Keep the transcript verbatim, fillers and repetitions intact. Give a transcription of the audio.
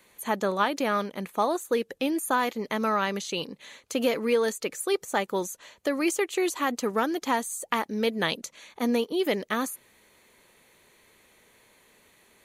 had to lie down and fall asleep inside an M R I machine. To get realistic sleep cycles, the researchers had to run the tests at midnight, and they even asked